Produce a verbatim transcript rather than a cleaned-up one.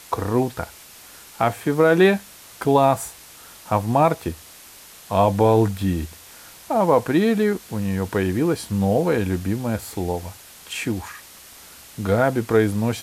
Круто. А в феврале класс. А в марте обалдеть. А в апреле у нее появилось новое любимое слово — чушь. Габи произносит